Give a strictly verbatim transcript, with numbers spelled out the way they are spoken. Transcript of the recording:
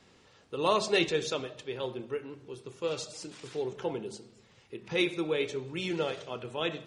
The last NATO summit to be held in Britain was the first since the fall of communism. It paved the way to reunite our divided